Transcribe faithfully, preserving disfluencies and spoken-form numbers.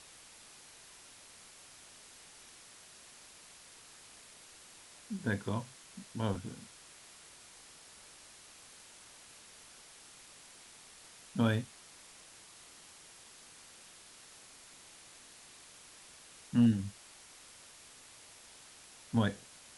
D'accord. Ouais, ouais, ouais. Mmh. Ouais.